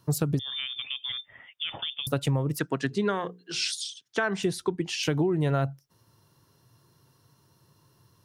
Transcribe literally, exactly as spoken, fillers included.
sobie w postaci Mauricio Pochettino. Chciałem się skupić szczególnie na